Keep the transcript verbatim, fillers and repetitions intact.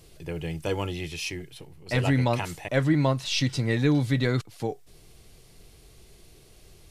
they were doing. They wanted you to shoot sort of, was every like month. Every month, shooting a little video for